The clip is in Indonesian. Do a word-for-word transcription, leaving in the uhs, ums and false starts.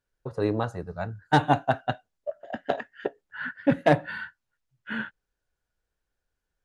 Sorry Mas gitu kan.